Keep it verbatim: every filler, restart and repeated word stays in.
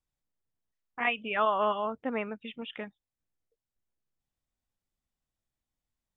عادي، اه اه اه تمام، مفيش مشكلة.